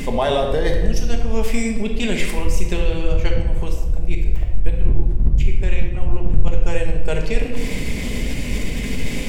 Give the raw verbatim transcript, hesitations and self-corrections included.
Sau mai la te? Nu știu dacă va fi utilă și folosită așa cum a fost gândită. Pentru cei care nu au loc de parcare în cartier,